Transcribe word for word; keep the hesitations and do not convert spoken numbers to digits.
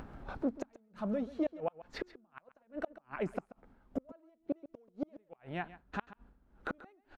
ใจทำด้วยเหี้ยวะชื่อหมาใจมันก็หมาไอ้สัตว์กูว่าเรียกเรียกตัวเหี้ยดีกว่าอย่างเงี้ยฮะคือ